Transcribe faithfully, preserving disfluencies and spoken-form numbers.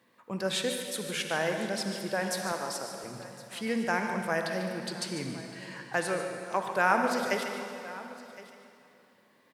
und das Schiff zu besteigen, das mich wieder ins Fahrwasser bringt. Vielen Dank und weiterhin gute Themen. Also auch da muss ich echt